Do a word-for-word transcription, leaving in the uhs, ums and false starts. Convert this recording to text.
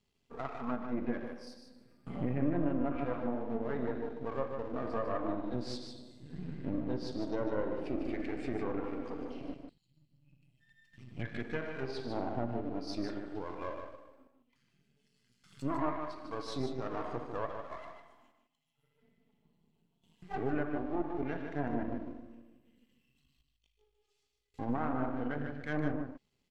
أحمد إيداس. يهمنا الناحية الموضوعية بغض النظر عن الاسم. الاسم ده لا يفيد في كثير ولا في قليل. الكتاب اسمه هل المسيح هو الله؟ نقط بسيطة على خطة واحدة. يقول لك وجود إله كامل، ومعنى الإله الكامل